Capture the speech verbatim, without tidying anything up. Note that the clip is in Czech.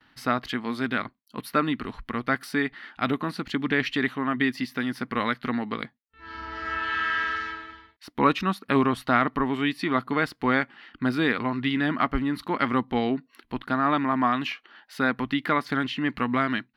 padesát tři vozidel, odstavný pruh pro taxi a dokonce přibude ještě rychlonabíjecí stanice pro elektromobily. Společnost Eurostar, provozující vlakové spoje mezi Londýnem a pevninskou Evropou pod kanálem La Manche, se potýkala s finančními problémy.